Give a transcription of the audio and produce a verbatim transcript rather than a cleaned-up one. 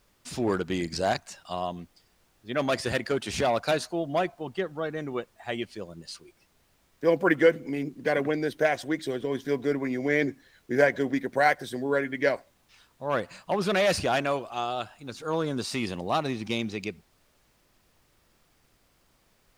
four to be exact. Um, you know, Mike's the head coach of Shallock High School. Mike, we'll get right into it. How you feeling this week? Feeling pretty good. I mean, we got to win this past week, so it's always feel good when you win. We've had a good week of practice, and we're ready to go. All right. I was going to ask you, I know, uh, you know, it's early in the season. A lot of these games, they get